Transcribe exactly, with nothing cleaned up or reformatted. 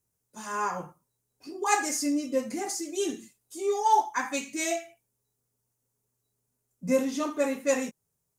par trois décennies de guerre civile qui ont affecté des régions périphériques.